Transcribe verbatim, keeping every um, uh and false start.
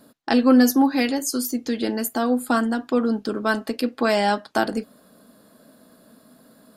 Algunas mujeres sustituyen esta bufanda por un turbante que puede adoptar diferentes formas.